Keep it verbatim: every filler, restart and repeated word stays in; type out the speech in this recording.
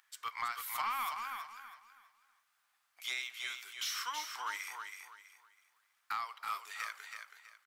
But my Father gave you the true bread out of the heaven.